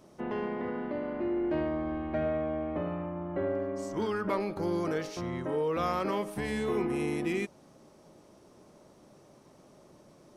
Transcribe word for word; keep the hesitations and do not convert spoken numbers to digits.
Sul bancone scivolano fiumi di